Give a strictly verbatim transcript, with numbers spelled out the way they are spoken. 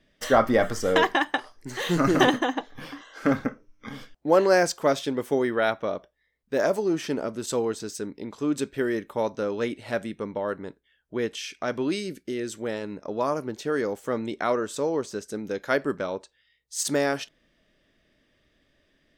Drop the episode. One last question before we wrap up. The evolution of the solar system includes a period called the Late Heavy Bombardment, which I believe is when a lot of material from the outer solar system, the Kuiper Belt, smashed.